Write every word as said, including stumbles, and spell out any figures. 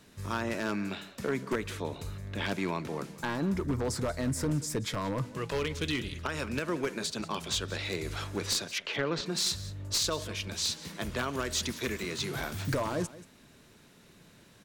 I am very grateful to have you on board. And we've also got Ensign Sid Sharma reporting for duty. I have never witnessed an officer behave with such carelessness, selfishness, and downright stupidity as you have. Guys,